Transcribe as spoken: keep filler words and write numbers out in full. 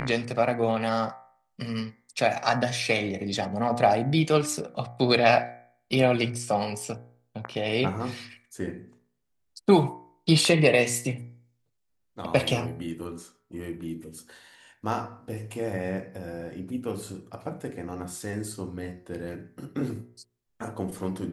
Gente paragona, mhmm, cioè ha da scegliere diciamo, no, tra i Beatles oppure i Rolling Stones, okay? Ah, sì. Tu chi sceglieresti? E No, io i perché? Beatles, io i Beatles. Ma perché eh, i Beatles, a parte che non ha senso mettere a confronto